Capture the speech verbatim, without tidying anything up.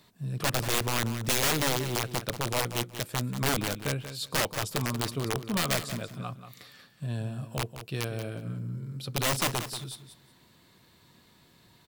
Det är klart att vi var en del i att titta på vad, vilka möjligheter skapas om vi slår ihop de här verksamheterna. Och så på det sättet